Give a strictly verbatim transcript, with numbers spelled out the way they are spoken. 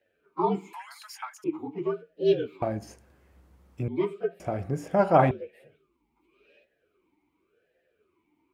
Die Gruppe wird ebenfalls in das Verzeichnis hereinwechseln.